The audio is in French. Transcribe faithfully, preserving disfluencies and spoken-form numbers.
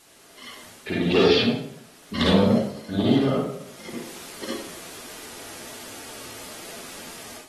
Publication, nom, livre.